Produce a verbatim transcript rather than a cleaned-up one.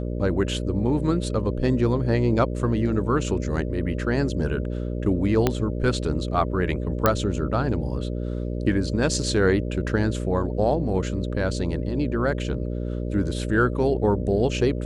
by which the movements of a pendulum hanging up from a universal joint may be transmitted to wheels or pistons operating compressors or dynamos, it is necessary to transform all motions passing in any direction through the spherical or bowl-shaped